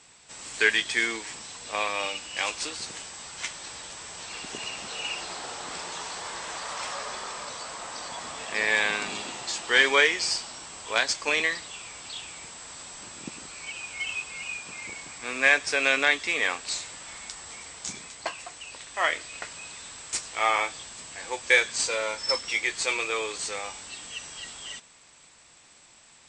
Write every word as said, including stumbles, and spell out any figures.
thirty-two uh, ounces. And Sprayways glass cleaner, and that's in a nineteen ounce. Alright, uh, I hope that's uh, helped you get some of those uh,